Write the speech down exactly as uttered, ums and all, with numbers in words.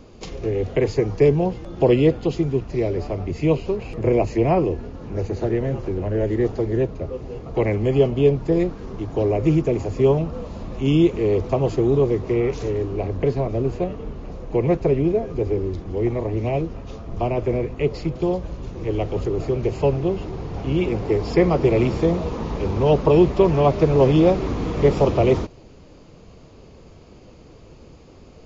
eh, presentemos proyectos industriales ambiciosos relacionados necesariamente de manera directa o indirecta con el medio ambiente y con la digitalización y eh, estamos seguros de que eh, las empresas andaluzas, con nuestra ayuda desde el gobierno regional, van a tener éxito en la consecución de fondos y en que se materialicen en nuevos productos, nuevas tecnologías que fortalezcan